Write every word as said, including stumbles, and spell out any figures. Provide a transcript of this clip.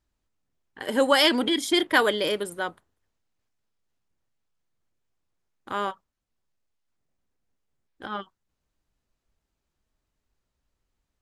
هو ايه، مدير شركة ولا ايه بالظبط؟ اه. اه.